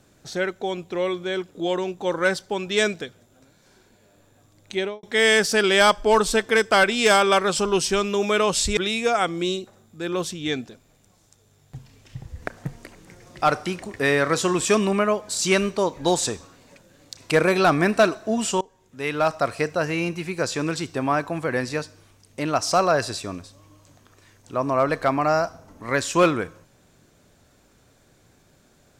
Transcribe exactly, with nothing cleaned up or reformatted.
hacer control del quórum correspondiente. Quiero que se lea por secretaría la resolución número siete. Obliga a mí de lo siguiente. Artículo, eh, resolución número ciento doce, que reglamenta el uso de las tarjetas de identificación del sistema de conferencias en la sala de sesiones. La Honorable Cámara resuelve